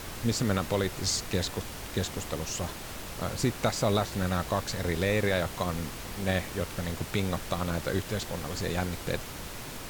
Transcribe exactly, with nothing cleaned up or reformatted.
missä mennään poliittisessa keskustelussa. Sitten tässä on läsnä nämä kaksi eri leiriä, jotka on ne, jotka niin kuin pingottaa näitä yhteiskunnallisia jännitteitä